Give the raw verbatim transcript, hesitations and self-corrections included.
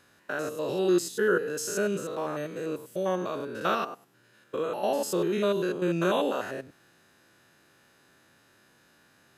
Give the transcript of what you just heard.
as the Holy Spirit descends on him in the form of a dove. But also we know that when Noah had